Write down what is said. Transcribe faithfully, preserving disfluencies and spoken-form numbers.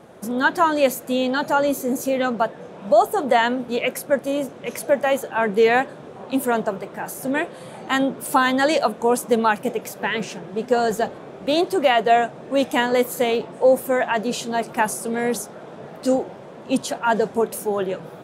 Not only Estin, not only Sensirion, but both of them, the expertise, expertise are there in front of the customer. And finally, of course, the market expansion, because being together, we can, let's say, offer additional customers to each other portfolio.